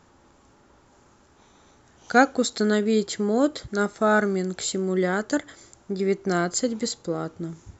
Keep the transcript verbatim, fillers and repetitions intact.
как установить мод на farming simulator девятнадцать бесплатно